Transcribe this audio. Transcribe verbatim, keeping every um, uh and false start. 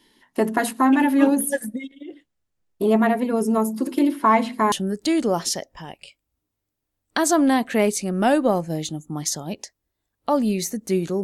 Pedro Pascoal é maravilhoso. Ele é maravilhoso. Nossa, tudo que ele faz, cara. From the Doodle Asset Pack. As I'm now creating a mobile version of my site, I'll use the Doodle